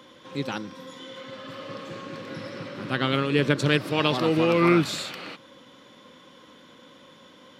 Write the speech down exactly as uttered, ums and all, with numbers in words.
I tant. Ataca el Granollers, llançament fora, els núvols.